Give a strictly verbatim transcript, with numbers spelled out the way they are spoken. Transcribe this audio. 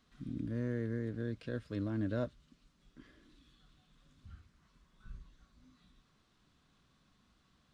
Very, very, very carefully line it up.